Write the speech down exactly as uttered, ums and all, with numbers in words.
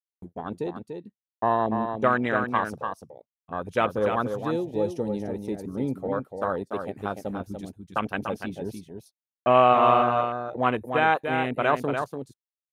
wanted, um, um darn near impossible. impossible. Uh, the jobs uh, the that I wanted to do was join the United States Marine Corps. Sorry, they can't have someone who just sometimes has seizures. Uh, wanted that, and but I also